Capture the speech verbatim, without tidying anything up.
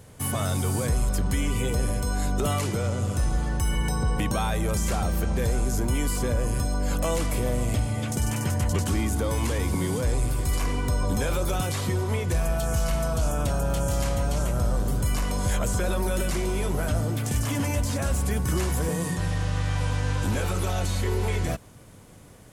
Find a way to be here longer, be by your side for days, and you said, okay, but please don't make me wait. You're never gonna shoot me down. I said I'm gonna be around. Give me a chance to prove it. You're never gonna shoot me down.